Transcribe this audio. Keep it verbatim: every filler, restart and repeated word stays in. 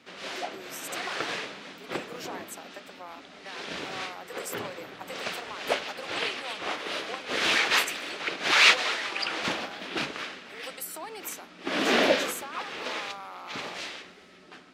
система перегружается от этого, да. э, от этой истории, от этой информации. А другой ребенок, он сидит, он, э, у него бессонница, часа